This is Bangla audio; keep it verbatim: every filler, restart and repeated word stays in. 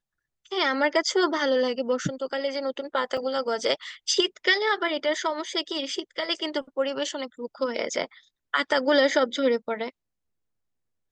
হ্যাঁ, আমার কাছেও ভালো লাগে বসন্তকালে যে নতুন পাতাগুলো গজায়। শীতকালে আবার এটার সমস্যা কি, শীতকালে কিন্তু পরিবেশ অনেক রুক্ষ হয়ে যায়, পাতাগুলো সব ঝরে পড়ে।